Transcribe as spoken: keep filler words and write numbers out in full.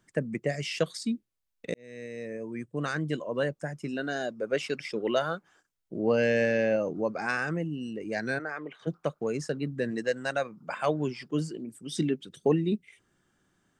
المكتب بتاعي الشخصي، آه، ويكون عندي القضايا بتاعتي اللي انا بباشر شغلها، و... وابقى عامل، يعني انا عامل خطة كويسة جدا لده، ان انا بحوش جزء من الفلوس اللي بتدخل لي